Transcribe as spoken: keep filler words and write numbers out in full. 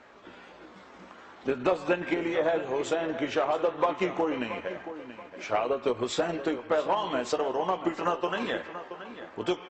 जो दस दिन के लिए है हुसैन की शहादत, बाकी कोई नहीं है। शहादत हुसैन तो एक पैगाम है, सिर्फ रोना पीटना तो नहीं है, वो तो